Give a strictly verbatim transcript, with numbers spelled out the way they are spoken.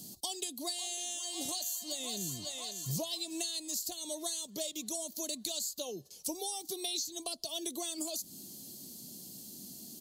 Underground Hustling, Volume nine this time around, baby, going for the gusto. For more information about the Underground Hustle,